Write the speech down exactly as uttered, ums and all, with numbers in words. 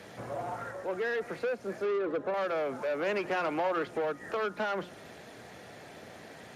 Well, Gary, persistency is a part of, of any kind of motorsport. Third time